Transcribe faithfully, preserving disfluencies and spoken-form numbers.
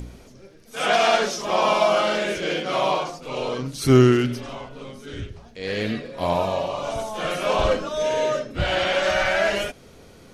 Zerstreut in Nord und Süd, im Osten und im Westen.